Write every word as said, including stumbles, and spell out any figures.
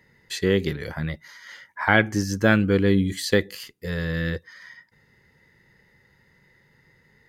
şeye geliyor. Hani her diziden böyle yüksek e,